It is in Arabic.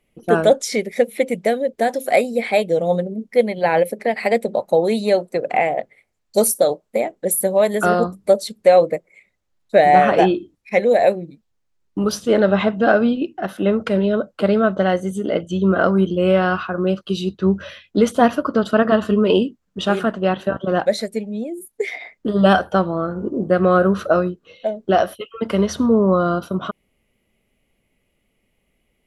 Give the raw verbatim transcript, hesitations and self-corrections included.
تتاتش خفة الدم بتاعته في أي حاجة، رغم إن ممكن اللي على فكرة الحاجة تبقى قوية وتبقى قصة وبتاع، بس هو لازم يحط اه، التاتش بتاعه ده. ده فلا، حقيقي. حلوة قوي. بصي انا بحب قوي افلام كريم كريم عبد العزيز القديمه قوي، اللي هي حراميه في كي جي اتنين. لسه عارفه كنت بتفرج على فيلم ايه، مش عارفه ايه؟ هتبقي عارفاه ولا لا. باشا تلميذ. لا طبعا ده معروف قوي. اه. لا، فيلم كان اسمه آه، في